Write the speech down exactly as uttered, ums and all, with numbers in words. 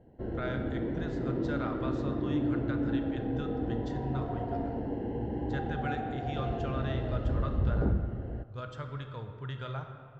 ପ୍ରାୟ ଏକତିରିଶ ହଜାର ଆବାସ ଦୁଇ ଘଣ୍ଟା ଧରି ବିଦ୍ୟୁତ୍ ବିଚ୍ଛିନ୍ନ ହୋଇଗଲା। ଯେତେବେଳେ ଏହି ଅଞ୍ଚଳରେ ଏକ ଝଡ଼ ଦ୍ୱାରା ଗଛଗୁଡ଼ିକ ଉପୁଡ଼ିଗଲା